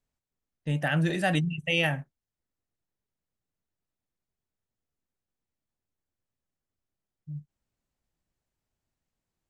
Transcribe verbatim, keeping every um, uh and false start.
Thế tám rưỡi ra đến nhà xe à?